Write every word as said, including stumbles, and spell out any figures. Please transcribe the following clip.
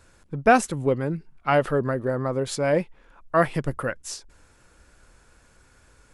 The best of women, I've heard my grandmother say, are hypocrites.